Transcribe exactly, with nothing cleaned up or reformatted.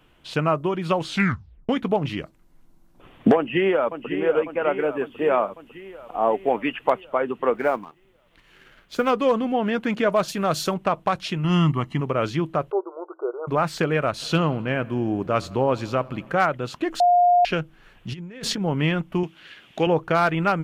Senador Isalci, muito bom dia. Bom dia. Bom Primeiro dia, aí quero dia, agradecer a, ao convite de participar aí do programa. Senador, no momento em que a vacinação está patinando aqui no Brasil, está todo mundo querendo a aceleração, né, do, das doses aplicadas, o que, que você acha de, nesse momento, colocarem na